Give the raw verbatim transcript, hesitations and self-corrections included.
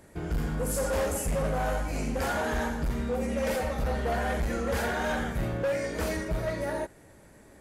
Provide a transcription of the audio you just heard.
Kung sabay siya lagi na, kung hindi kayo makalayo na, baby, pa kaya